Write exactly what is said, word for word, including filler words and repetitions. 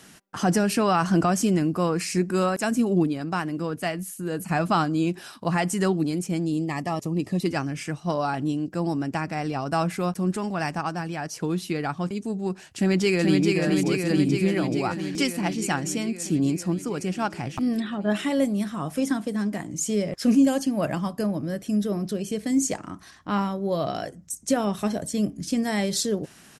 郝教授啊，很高兴能够时隔将近五年吧，能够再次采访您。我还记得五年前您拿到总理科学奖的时候啊，您跟我们大概聊到说，从中国来到澳大利亚求学，然后一步步成为这个领域的这个领军人物啊。这次还是想先请您从自我介绍开始。嗯，好的 ，Helen 你好，非常非常感谢重新邀请我，然后跟我们的听众做一些分享啊。我叫郝小静，现在是